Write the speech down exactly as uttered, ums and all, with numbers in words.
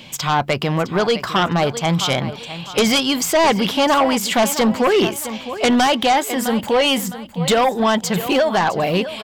topic, and what really caught my attention is that you've said we can't always trust employees. And my guess is employees don't want to feel that way.